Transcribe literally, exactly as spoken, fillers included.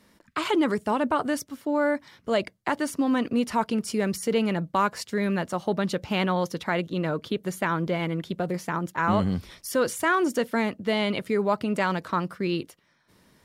I had never thought about this before, but like at this moment, me talking to you, I'm sitting in a boxed room that's a whole bunch of panels to try to, you know, keep the sound in and keep other sounds out. Mm-hmm. So it sounds different than if you're walking down a concrete